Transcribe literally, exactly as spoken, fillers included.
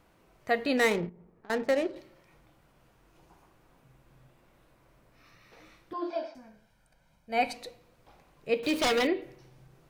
thirty-nine. Answer is two six nine. Next, eighty-seven.